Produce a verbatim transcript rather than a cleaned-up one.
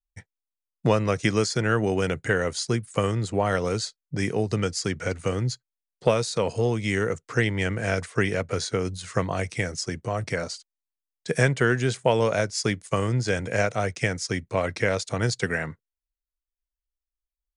One lucky listener will win a pair of Sleep Phones Wireless, the ultimate sleep headphones, plus a whole year of premium ad-free episodes from I Can't Sleep Podcast. To enter, just follow at Sleep Phones and at I Can't Sleep Podcast on Instagram.